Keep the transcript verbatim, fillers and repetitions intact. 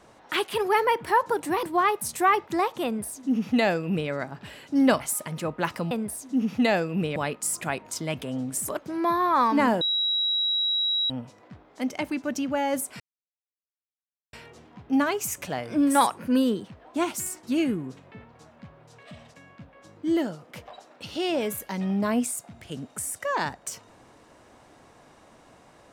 I can wear my purple dress, white striped leggings. No, Mira. Not and your black and... No, Mira. White striped leggings. But, Mom... No. And everybody wears... nice clothes. Not me. Yes, you. Look, here's a nice pink skirt.